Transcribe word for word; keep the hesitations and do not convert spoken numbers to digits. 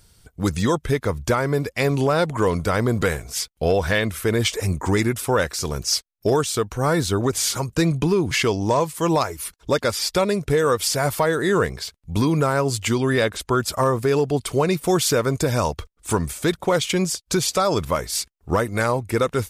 With your pick of diamond and lab-grown diamond bands, all hand-finished and graded for excellence. Or surprise her with something blue she'll love for life, like a stunning pair of sapphire earrings. Blue Nile's jewelry experts are available twenty-four seven to help, from fit questions to style advice. Right now, get up to